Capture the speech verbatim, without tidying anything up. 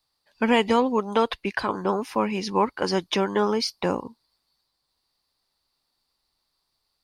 Redol would not become known for his work as a journalist though.